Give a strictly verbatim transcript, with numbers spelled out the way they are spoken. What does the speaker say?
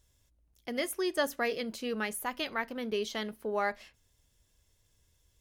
And this leads us right into my second recommendation for